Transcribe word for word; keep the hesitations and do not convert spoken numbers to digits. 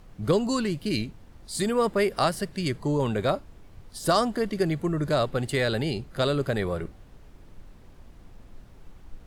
గంగూలీకి సినిమాపై ఆసక్తి ఎక్కువ ఉండగా, సాంకేతిక నిపుణుడుగా పనిచేయాలని కలలు కనేవారు.